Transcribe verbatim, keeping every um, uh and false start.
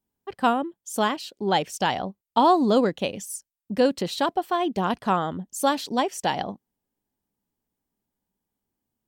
dot com slash lifestyle, all lowercase. Go to shopify dot com slash lifestyle.